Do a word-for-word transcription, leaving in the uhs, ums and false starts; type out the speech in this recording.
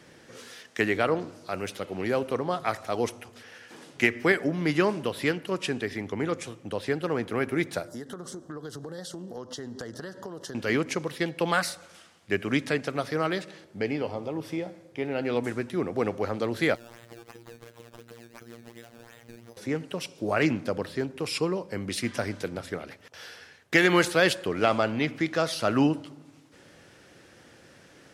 que llegaron a nuestra comunidad autónoma hasta agosto, que fue un millón doscientos ochenta y cinco mil doscientos noventa y nueve turistas. Y esto lo que supone es un ochenta y tres coma ochenta y ocho por ciento más de turistas internacionales venidos a Andalucía que en el año dos mil veintiuno. Bueno, pues Andalucía, doscientos cuarenta por ciento solo en visitas internacionales. ¿Qué demuestra esto? La magnífica salud